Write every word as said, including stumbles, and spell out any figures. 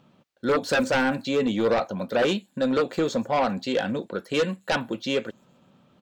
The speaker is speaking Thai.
ลูกสันสานเจียนิยุรัฐมนตรีหนึ่งลูกคิวสมพรเจียอนุประเทศกัมพูชี